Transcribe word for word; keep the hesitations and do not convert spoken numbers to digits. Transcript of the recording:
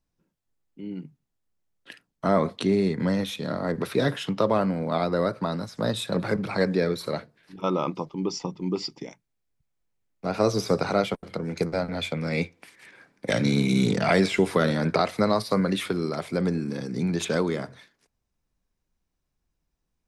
امم. اه اوكي ماشي، اه يبقى في اكشن طبعا وعداوات مع ناس، ماشي، انا بحب الحاجات دي قوي الصراحه. لا لا، انت هتنبسط هتنبسط يعني. لا خلاص، بس ما تحرقش اكتر من كده يعني، عشان أنا ايه يعني، عايز اشوفه يعني. انت عارف ان انا اصلا ماليش في الافلام ال- الانجليش قوي يعني.